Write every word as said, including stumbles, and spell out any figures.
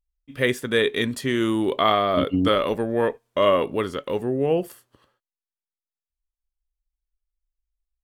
pasted it into uh mm-hmm. the Overworld. Uh, what is it? Overwolf.